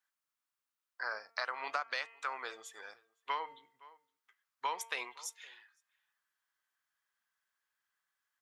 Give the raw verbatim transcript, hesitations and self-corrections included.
É, era um mundo abertão mesmo, assim, né? Bom, bons tempos.